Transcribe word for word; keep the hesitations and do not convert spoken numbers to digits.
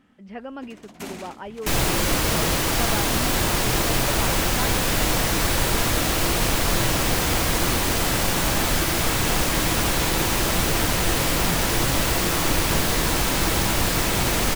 ಝಗಮಗಿಸುತ್ತಿರುವ Ayodhya